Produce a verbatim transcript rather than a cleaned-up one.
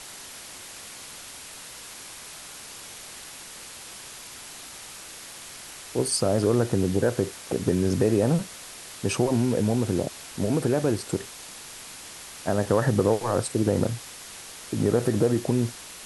بص، عايز اقول لك ان الجرافيك بالنسبه لي انا مش هو المهم المهم في اللعبه. المهم في اللعبه الستوري. انا كواحد بدور على ستوري دايما، الجرافيك ده بيكون